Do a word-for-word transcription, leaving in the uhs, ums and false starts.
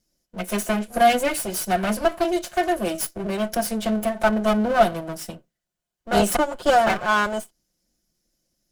É questão de por exercício, né? Mas uma coisa de cada vez. Primeiro eu tô sentindo que ele tá me dando ânimo, assim. Mas como que é a